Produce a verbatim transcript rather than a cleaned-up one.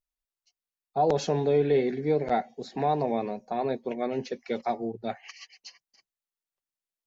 Ал ошондой эле Эльвира Усманованы тааный турганын четке кагууда.